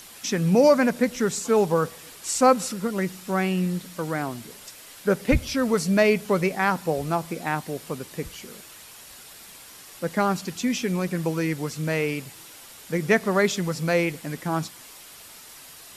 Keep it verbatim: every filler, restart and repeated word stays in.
more than a picture of silver, subsequently framed around it. The picture was made for the apple, not the apple for the picture. The Constitution, Lincoln believed, was made, the Declaration was made, and the Constitution